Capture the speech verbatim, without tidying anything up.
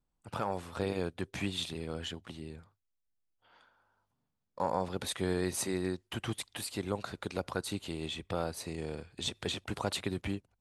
Après, en vrai, euh, depuis, je l'ai, euh, j'ai oublié. En, en vrai, parce que c'est tout, tout, tout ce qui est l'encre que de la pratique et j'ai pas assez, euh, j'ai pas, j'ai plus pratiqué depuis.